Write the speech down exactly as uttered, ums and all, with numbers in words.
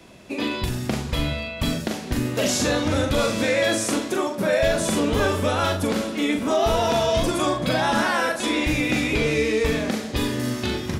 Deixa-me do avesso, tropeço, levanto e volto pra ti.